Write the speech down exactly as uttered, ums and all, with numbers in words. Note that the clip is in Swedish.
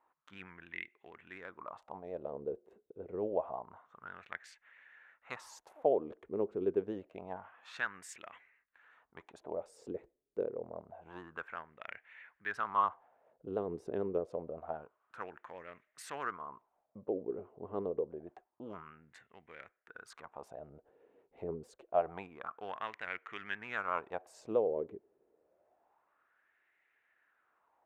Gimli och Legolas, de är i landet Rohan, som är någon slags hästfolk men också lite vikingakänsla. Mycket stora slätter och man rider fram där. Och det är samma landsända som den här trollkaren Saruman bor, och han har då blivit ond och börjat eh, skaffa sig en hemsk armé, och allt det här kulminerar i ett slag